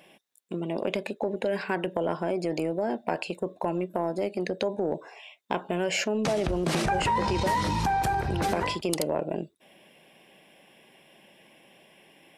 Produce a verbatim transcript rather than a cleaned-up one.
মানে ওইটাকে কবুতরের হাট বলা হয়, যদিও বা পাখি খুব কমই পাওয়া যায়, কিন্তু তবুও আপনারা সোমবার এবং বৃহস্পতিবার পাখি কিনতে পারবেন।